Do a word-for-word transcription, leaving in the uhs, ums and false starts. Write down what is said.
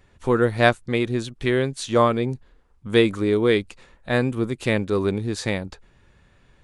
Porter half made his appearance, yawning, vaguely awake, and with a candle in his hand.